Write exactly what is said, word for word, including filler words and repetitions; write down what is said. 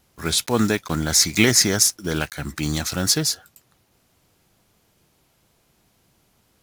corresponde con las iglesias de la campiña francesa.